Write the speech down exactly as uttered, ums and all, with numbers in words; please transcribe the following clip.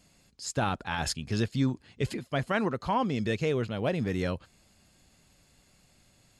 stop asking. Because if you, if, if my friend were to call me and be like, hey, where's my wedding video?